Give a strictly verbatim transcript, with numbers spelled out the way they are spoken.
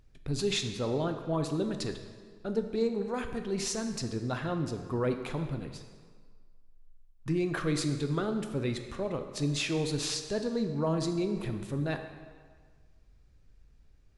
Positions are likewise limited and are being rapidly centred in the hands of great companies. The increasing demand for these products ensures a steadily rising income from their